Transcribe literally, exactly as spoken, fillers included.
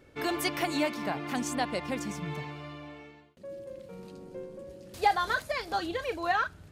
끔찍한 이야기가 당신 앞에 펼쳐집니다. 야, 남학생, 너 이름이 뭐야?